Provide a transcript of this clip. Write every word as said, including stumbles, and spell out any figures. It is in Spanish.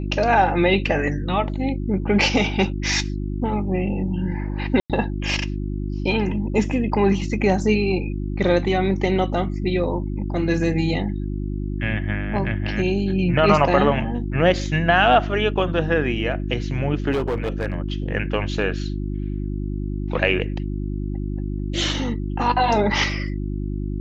Queda América del Norte, yo creo que, a ver, sí, es que como dijiste que hace que relativamente no tan frío cuando es de día. Ujú, Ok, ujú. No, no, no, está, perdón. No es nada frío cuando es de día, es muy frío cuando es de noche. Entonces, por ahí vete. ah,